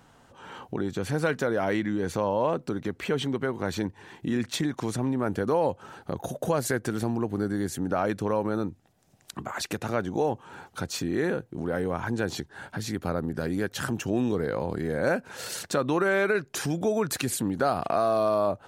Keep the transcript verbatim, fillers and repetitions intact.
우리 저 세 살짜리 아이를 위해서 또 이렇게 피어싱도 빼고 가신 일칠구삼님한테도 코코아 세트를 선물로 보내드리겠습니다. 아이 돌아오면은 맛있게 타가지고 같이 우리 아이와 한 잔씩 하시기 바랍니다. 이게 참 좋은 거래요. 예. 자, 노래를 두 곡을 듣겠습니다. 아,